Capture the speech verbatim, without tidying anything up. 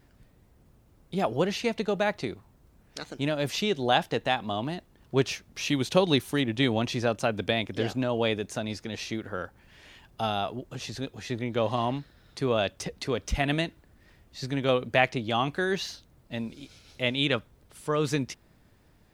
Yeah, what does she have to go back to? Nothing. You know, if she had left at that moment, which she was totally free to do once she's outside the bank, there's yeah. no way that Sonny's going to shoot her. Uh, she's she's going to go home to a t- to a tenement. She's going to go back to Yonkers and and eat a frozen. T-